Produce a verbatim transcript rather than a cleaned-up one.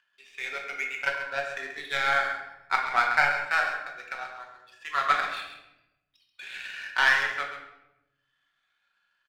E cedo aproveitei para acordar cedo e já arrumar a casa, sabe? Fazer aquela arrumada de cima a baixo. Aí eu só